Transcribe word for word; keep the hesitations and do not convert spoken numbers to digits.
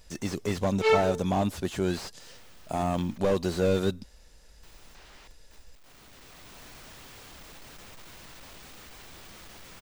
is, is won the Player of the Month, which was um, well deserved.